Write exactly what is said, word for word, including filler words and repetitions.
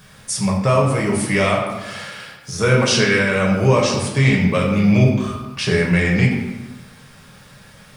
עוצמתה ויופייה, זה מה שאמרו השופטים בנימוק כשהם העניק